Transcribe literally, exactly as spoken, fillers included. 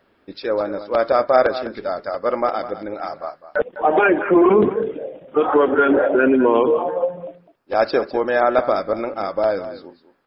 cewa natsuwa ta fara shimfiɗa tabarma a birnin Aba. Ya ce komai ya lafa a birnin Aba yanzu.